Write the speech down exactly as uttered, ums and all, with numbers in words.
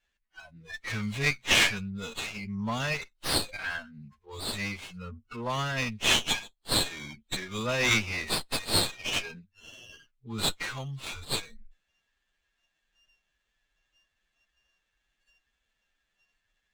and the conviction that he might and was even obliged to delay his decision was comforting.